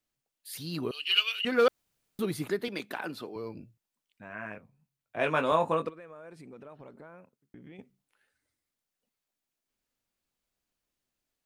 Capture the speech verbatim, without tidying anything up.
Sí, weón. Yo lo veo, yo lo veo en su bicicleta y me canso, weón. Claro. A ver, hermano, vamos con otro tema, a ver si encontramos por acá.